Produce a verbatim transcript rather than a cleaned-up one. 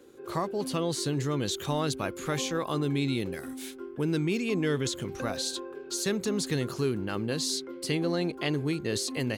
Carpal tunnel syndrome is caused by pressure on the median nerve. When the median nerve is compressed, symptoms can include numbness, tingling, and weakness in the